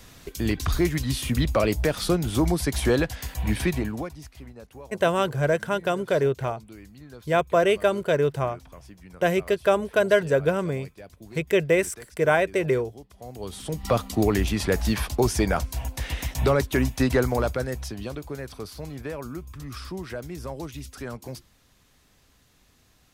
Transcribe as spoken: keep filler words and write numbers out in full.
les préjudices subis par les personnes homosexuelles du fait des lois discriminatoires. तव्हां घर खां कम करियो था या परे कम करियो था त हिक कम कंदड़ जगह में हिक डेस्क किराए ते ॾियो. Reprendre son parcours législatif au Sénat. Dans l'actualité également, la planète vient de connaître son hiver le plus chaud jamais enregistré. Un constat